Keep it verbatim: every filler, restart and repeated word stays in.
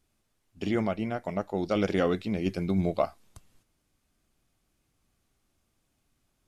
Rio Marinak honako udalerri hauekin egiten du muga.